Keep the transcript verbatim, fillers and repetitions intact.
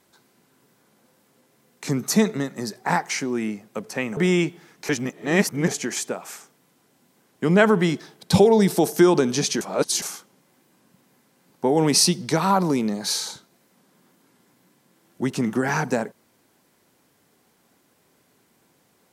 Contentment is actually obtainable. Be Mister Stuff. You'll never be totally fulfilled in just your stuff. But when we seek godliness, we can grab that